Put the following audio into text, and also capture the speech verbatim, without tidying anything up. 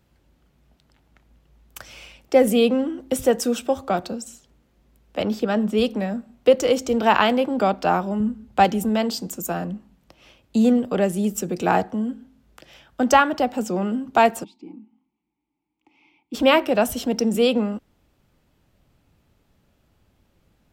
Der Segen ist der Zuspruch Gottes. Wenn ich jemanden segne, bitte ich den dreieinigen Gott darum, bei diesem Menschen zu sein, ihn oder sie zu begleiten und damit der Person beizustehen. Ich merke, dass ich mit dem Segen